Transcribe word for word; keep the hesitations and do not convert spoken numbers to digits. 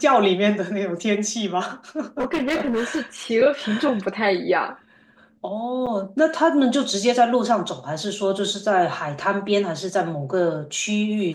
教里面的那种天气吗？我感觉可能是企鹅品种不太一样。哦，那他们就直接在路上走，还是说就是在海滩边，还是在某个区域